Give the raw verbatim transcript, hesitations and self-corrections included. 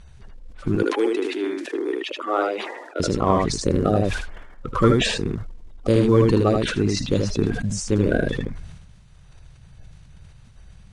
from the point of view through which I, as an artist in life, approach them, they were delightfully suggestive and stimulating.